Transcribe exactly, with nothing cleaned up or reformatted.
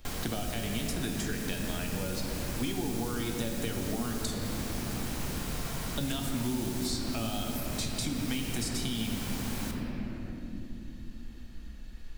about heading into the trade deadline was we were worried that there weren't enough moves uh, to, to make this team